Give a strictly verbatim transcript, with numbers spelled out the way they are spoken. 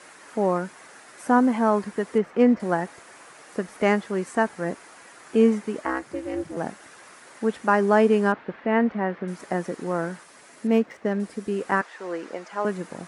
For some held that this intellect, substantially separate, is the active intellect, which by lighting up the phantasms, as it were, makes them to be actually intelligible.